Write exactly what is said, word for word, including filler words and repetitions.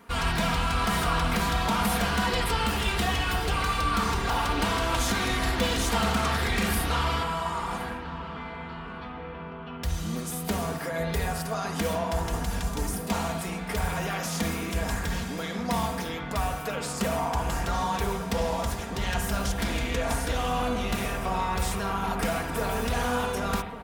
Мы столько лет вдвоем, пусть потыкаясь, мы мокли под дождем, но любовь не сожгли. Все не важно, когда рядом.